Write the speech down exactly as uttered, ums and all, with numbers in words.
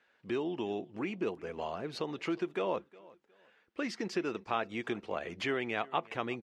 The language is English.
build or rebuild their lives on the truth of God. Please consider the part you can play during our upcoming